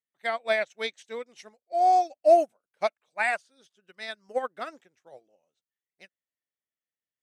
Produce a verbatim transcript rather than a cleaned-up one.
Out last week, students from all over cut classes to demand more gun control laws.